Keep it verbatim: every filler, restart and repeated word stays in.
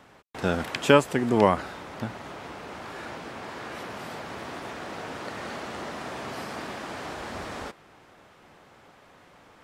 Так, участок два.